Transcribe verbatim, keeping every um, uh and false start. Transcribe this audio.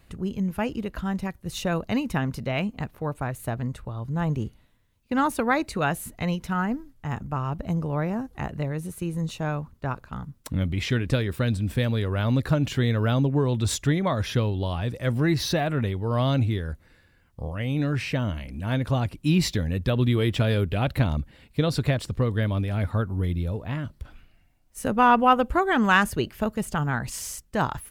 We invite you to contact the show anytime today at four five seven, one two nine zero. You can also write to us anytime at Bob and Gloria at there is a season show dot com. And be sure to tell your friends and family around the country and around the world to stream our show live every Saturday. We're on here, rain or shine, nine o'clock Eastern at W H I O dot com. You can also catch the program on the iHeartRadio app. So, Bob, while the program last week focused on our stuff,